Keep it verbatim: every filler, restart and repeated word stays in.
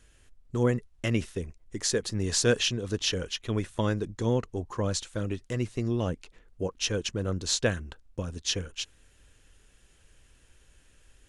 Nor in anything except in the assertion of the Church can we find that God or Christ founded anything like what churchmen understand by the Church.